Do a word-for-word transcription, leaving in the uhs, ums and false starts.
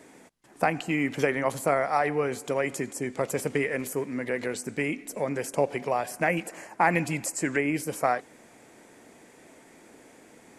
Thank you, Presiding Officer. I was delighted to participate in Sultan MacGregor's debate on this topic last night, and indeed to raise the fact